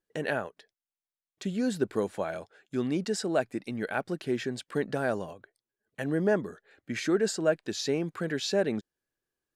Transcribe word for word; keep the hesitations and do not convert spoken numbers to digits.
and out. To use the profile, you'll need to select it in your application's print dialog. And remember, be sure to select the same printer settings